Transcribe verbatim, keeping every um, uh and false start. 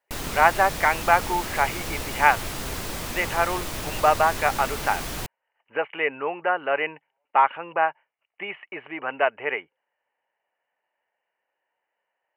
राजा काङबाको शाही इतिहास सेठारोल कुम्बाबाका अनुसार, जसले नोङदा लरेन पाखाङबा तीस इस्वी भन्दा धेरै